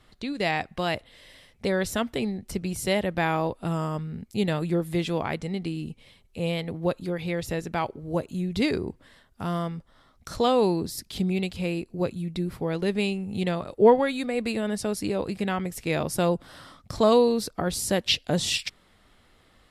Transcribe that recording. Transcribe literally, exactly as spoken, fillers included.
do that. But there is something to be said about, um, you know, your visual identity and what your hair says about what you do. Um, clothes communicate what you do for a living, you know, or where you may be on a socioeconomic scale. So clothes are such a str-